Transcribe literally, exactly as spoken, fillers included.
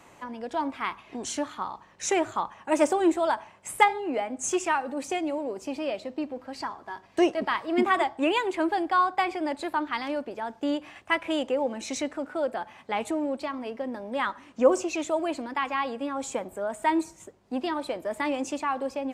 这样的一个状态，嗯、吃好睡好，而且松韵说了，三元七十二度鲜牛乳其实也是必不可少的，对对吧？因为它的营养成分高，但是呢脂肪含量又比较低，它可以给我们时时刻刻的来注入这样的一个能量。尤其是说，为什么大家一定要选择三，一定要选择三元七十二度鲜牛？